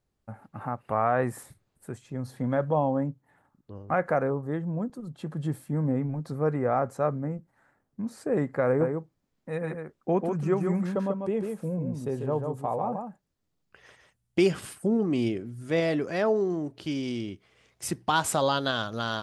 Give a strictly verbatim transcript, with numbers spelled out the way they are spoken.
Rapaz, assistir uns filmes é bom, hein? Ah, Ah, cara, eu vejo muitos tipos de filme aí, muitos variados, sabe? Meio, não sei, cara. Eu, é, outro Outro dia eu dia vi eu um vi que um que chama chama Perfume. Perfume. Você Você já já ouviu ouviu falar? falar? Perfume, velho, é um que, que se passa lá na, na,